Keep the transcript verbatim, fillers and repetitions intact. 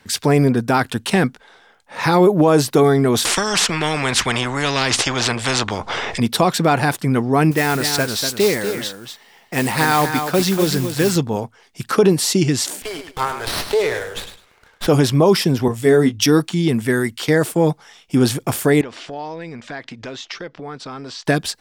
explaining to Doctor Kemp how it was during those first moments when he realized he was invisible. And he talks about having to run down a set of stairs and how, because he was invisible, he couldn't see his feet on the stairs. So his motions were very jerky and very careful. He was afraid of falling. In fact, he does trip once on the steps